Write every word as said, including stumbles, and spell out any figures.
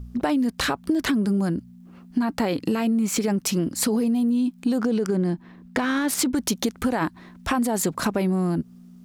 बायनो थाबनो थांदोंमोन। नाथाय लाइननि सिगांथिं सौहैनायनि लोगो लोगोनो गासिबो टिकेटफोरा फानजाजोबखाबायमोन।